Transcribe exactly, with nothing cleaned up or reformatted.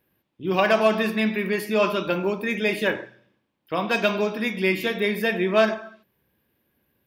You heard about this name previously also, Gangotri Glacier. From the Gangotri Glacier there is a river